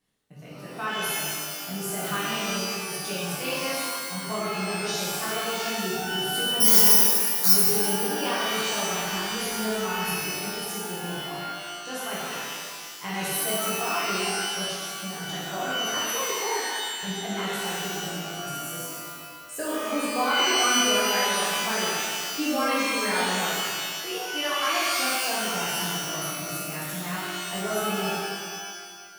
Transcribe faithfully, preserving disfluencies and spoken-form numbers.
At Fiverr, and he said, "Hi, my name is James Davis. I'm calling from Ricochet Television. We produce super movies, and we're doing a new reality show right now. Here's no moms if you're interested, give me a call." Just like that. And I said to Bobby, which, you know, which I called her, that's really good. And, and that's how he became a narcissist. So was Bobby on board right away? Right. He wanted to be around her. You know, I had just done the casting. I wasn't casting out. I wasn't even